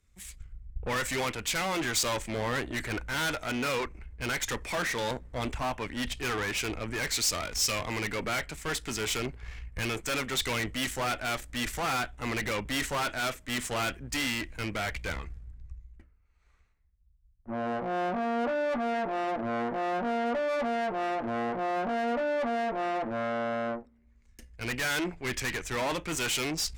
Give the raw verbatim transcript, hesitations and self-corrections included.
Or if you want to challenge yourself more, you can add a note, an extra partial, on top of each iteration of the exercise. So I'm going to go back to first position, and instead of just going B flat, F, B flat, I'm going to go B flat, F, B flat, D, and back down. And again, we take it through all the positions.